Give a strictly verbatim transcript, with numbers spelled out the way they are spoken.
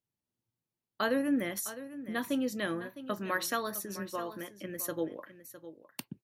Other than this, Other than this nothing is known nothing of Marcellus's involvement in the Civil War. In the Civil War.